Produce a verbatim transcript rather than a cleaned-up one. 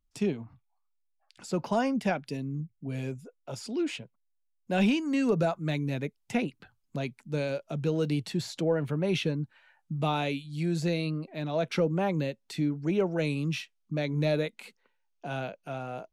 too. So Klein tapped in with a solution. Now, he knew about magnetic tape, like the ability to store information by using an electromagnet to rearrange magnetic uh, uh,